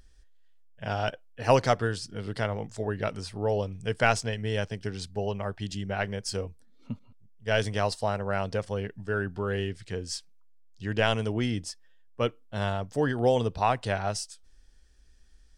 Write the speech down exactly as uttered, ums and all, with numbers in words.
Uh, helicopters, as we kind of before we got this rolling, they fascinate me. I think they're just bull and R P G magnets. So guys and gals flying around, definitely very brave because you're down in the weeds. But uh, before you roll into the podcast,